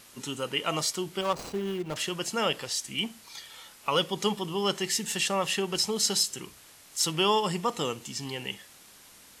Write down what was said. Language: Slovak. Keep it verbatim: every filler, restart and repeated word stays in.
tu tady a nastoupila si na všeobecné lékařství, ale potom po dvou letech si přešla na všeobecnou sestru. Co bylo hybatelem té změny?